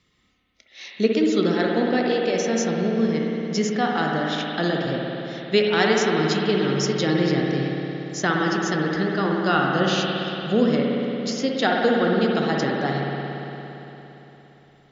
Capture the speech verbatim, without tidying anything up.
लेकिन सुधारकों का एक ऐसा समूह है जिसका आदर्श अलग है। वे आर्य समाजी के नाम से जाने जाते हैं। सामाजिक संगठन का उनका आदर्श वो है जिसे चातुर्वर्ण्य कहा जाता है।